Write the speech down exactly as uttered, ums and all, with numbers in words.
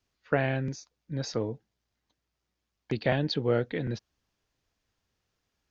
Franz Nissl began to work in the